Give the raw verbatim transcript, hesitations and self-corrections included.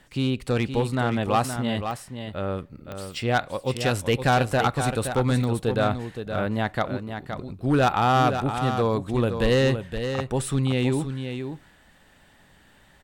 ktorý poznáme vlastne čia, od čas Descartes, ako si to spomenul, teda nejaká, nejaká guľa A buchne do gule B a posunie ju.